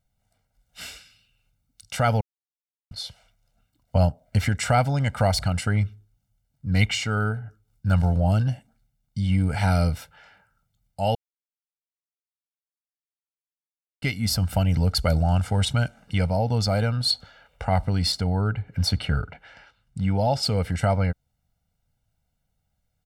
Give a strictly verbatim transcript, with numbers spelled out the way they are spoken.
Travel. Well, if you're traveling across country, make sure, number one, you have all get you some funny looks by law enforcement. You have all those items properly stored and secured. You also, if you're traveling